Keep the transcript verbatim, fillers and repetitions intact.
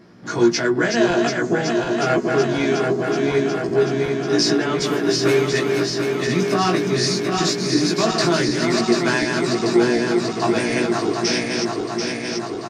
Coach, I read a quote uh, from you when this announcement was made, and you thought it was just it was about time for you to get back into the role of a head coach.